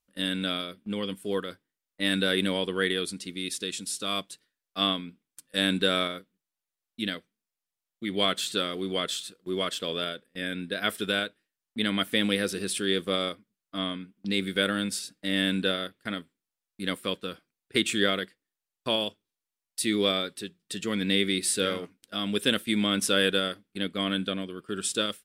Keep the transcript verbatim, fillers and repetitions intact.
in uh, northern Florida, and uh, you know, all the radios and T V stations stopped, um, and uh, you know, we watched, uh, we watched, we watched all that, and after that, you know, my family has a history of uh, um, Navy veterans, and uh, kind of, you know, felt the patriotic call to uh, to to join the Navy. So yeah. um, within a few months, I had uh, you know, gone and done all the recruiter stuff.